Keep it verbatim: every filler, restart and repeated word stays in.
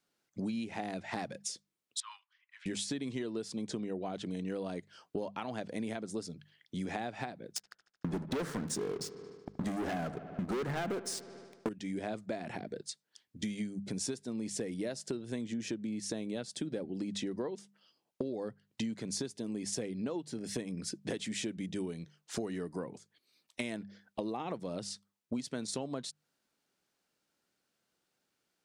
we have habits. So if you're sitting here listening to me or watching me and you're like, well, I don't have any habits. Listen, you have habits. The difference is, do you have good habits or do you have bad habits? Do you consistently say yes to the things you should be saying yes to that will lead to your growth? Or do you consistently say no to the things that you should be doing for your growth? And a lot of us, we spend so much